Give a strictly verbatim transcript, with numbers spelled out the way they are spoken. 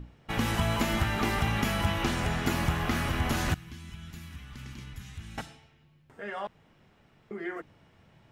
Hey, all here with